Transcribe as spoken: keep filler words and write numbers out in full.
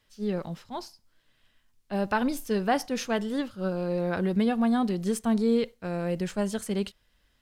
sortis euh, en France. Euh, parmi ce vaste choix de livres, euh, le meilleur moyen de distinguer euh, et de choisir ces lectures,